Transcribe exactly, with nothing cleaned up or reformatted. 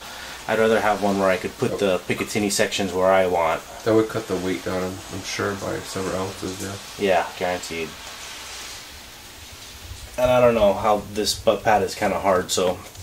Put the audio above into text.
I'd rather have one where I could put the Picatinny sections where I want. That would cut the weight down, I'm sure, by several ounces, yeah. Yeah, guaranteed. And I don't know how this butt pad is kind of hard, so